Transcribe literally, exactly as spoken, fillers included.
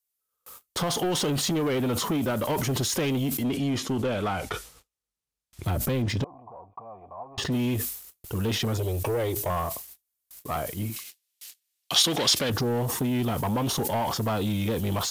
Tusk also insinuated in a tweet that the option to stay in the, in the E U is still there. Like, like, babes, you don't you got a girl, you know. Obviously, the relationship hasn't been great, but like, you, I still got a spare drawer for you. Like, my mum still asks about you. You get me? My